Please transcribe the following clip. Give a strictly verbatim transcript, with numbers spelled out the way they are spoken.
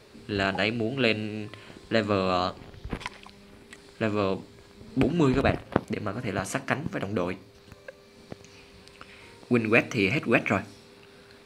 là nãy muốn lên level level bốn mươi các bạn, để mà có thể là sát cánh với đồng đội. Win quét thì hết quét rồi.